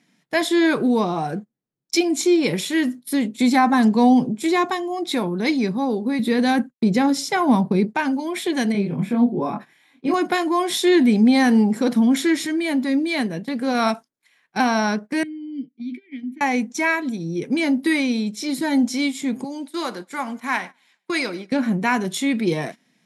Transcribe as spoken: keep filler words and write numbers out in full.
但是我近期也是自居家办公，居家办公久了以后，我会觉得比较向往回办公室的那种生活，因为办公室里面和同事是面对面的，这个呃跟一个人在家里面对计算机去工作的状态会有一个很大的区别。